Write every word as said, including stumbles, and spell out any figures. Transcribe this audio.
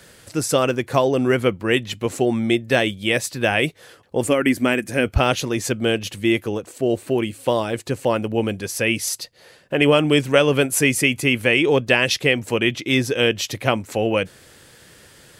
The side of the Colan River Bridge before midday yesterday. Authorities made it to her partially submerged vehicle at four forty-five to find the woman deceased. Anyone with relevant C C T V or dash cam footage is urged to come forward.